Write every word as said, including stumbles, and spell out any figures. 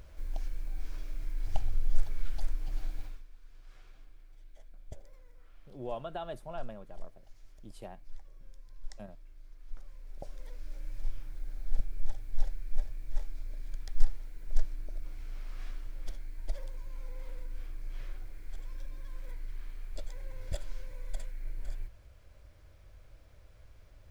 我们单位从来没有加班费，以前，嗯。